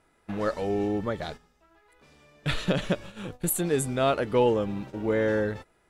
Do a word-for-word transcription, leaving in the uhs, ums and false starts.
Where, oh my god. Piston is not a golem where